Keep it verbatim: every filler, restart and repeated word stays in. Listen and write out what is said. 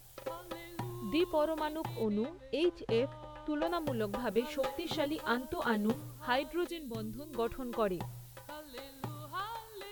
দ্বিপরমাণুক অণু H F তুলনামূলকভাবে শক্তিশালী আন্তঃআণবিক হাইড্রোজেন বন্ধন গঠন করে।